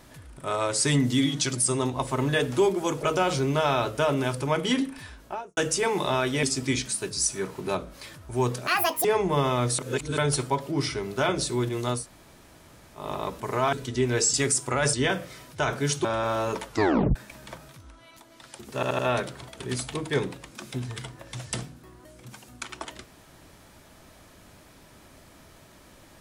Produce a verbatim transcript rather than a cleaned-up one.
э, с Энди Ричардсоном оформлять договор продажи на данный автомобиль. А затем, э, я десять тысяч, кстати, сверху, да. Вот. А затем э, все, все покушаем, да. Сегодня у нас э, праздники, день России, секс-праздник. Так, и что? Так, приступим.